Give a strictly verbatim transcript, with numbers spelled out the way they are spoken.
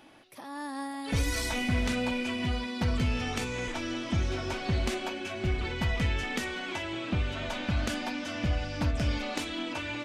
开始。